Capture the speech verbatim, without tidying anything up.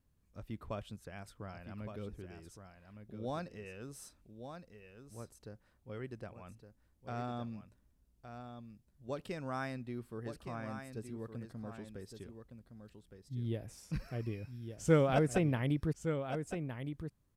a few questions to ask Ryan. I'm going to go through these. Ryan. I'm gonna go one is, one is, what's to, well, I already did that one. To, well, um, did that one. Um, what can Ryan do for his clients? Does he work in the commercial space too? Does he work in the commercial space too? Yes, I do. Yes. So I would say ninety percent. So I would say ninety percent.